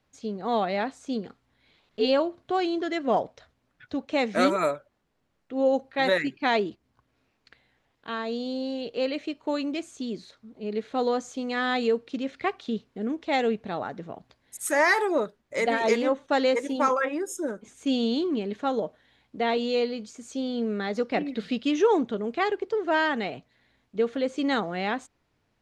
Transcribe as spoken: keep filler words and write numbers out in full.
Sim, ó, é assim, ó. Eu tô indo de volta. Tu quer vir? Aham, Tu quer vem. ficar aí? Aí ele ficou indeciso. Ele falou assim: "Ah, eu queria ficar aqui. Eu não quero ir pra lá de volta." Sério? Ele, Daí eu ele, falei ele assim: fala isso? "Sim", ele falou. Daí ele disse assim: "Mas eu quero que tu Ih, fique junto. Eu não quero que tu vá, né?" Daí eu falei assim: "Não, é assim.